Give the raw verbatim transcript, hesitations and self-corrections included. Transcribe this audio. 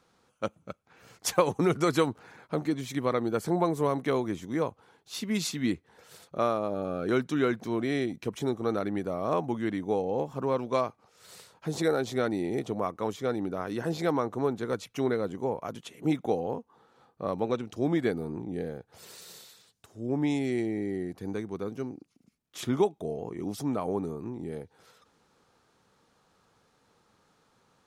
자, 오늘도 좀 함께 해주시기 바랍니다. 생방송 함께하고 계시고요. 십이 십이, 아, 열둘, 열둘이 겹치는 그런 날입니다. 목요일이고, 하루하루가 한 시간 한 시간이 정말 아까운 시간입니다. 이 한 시간만큼은 제가 집중을 해가지고 아주 재미있고, 아, 뭔가 좀 도움이 되는, 예. 도움이 된다기보다는 좀 즐겁고, 예, 웃음 나오는, 예.